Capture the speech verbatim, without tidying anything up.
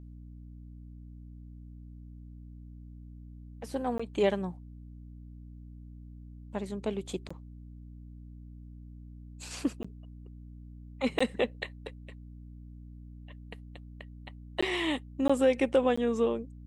Es uno muy tierno, parece un peluchito. No sé de qué tamaño son.